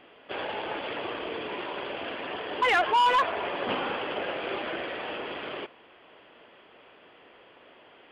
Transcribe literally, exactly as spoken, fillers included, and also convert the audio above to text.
哎呀，好了。